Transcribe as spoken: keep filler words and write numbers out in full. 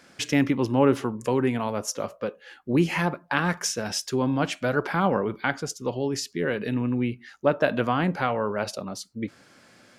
understand people's motive for voting and all that stuff, but we have access to a much better power. We have access to the Holy Spirit. And when we let that divine power rest on us, we